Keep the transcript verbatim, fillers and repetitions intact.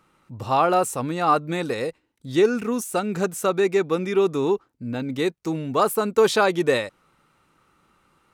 ಭಾಳ ಸಮಯ ಆದ್ಮೇಲೆ ಎಲ್ರೂ ಸಂಘದ್ ಸಭೆಗೆ ಬಂದಿರೋದು ನನ್ಗೆ ತುಂಬಾ ಸಂತೋಷ ಆಗಿದೆ.